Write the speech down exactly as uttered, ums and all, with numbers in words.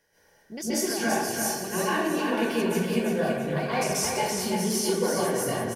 Missus Krabs, when I became a kindergarten, I experienced super success.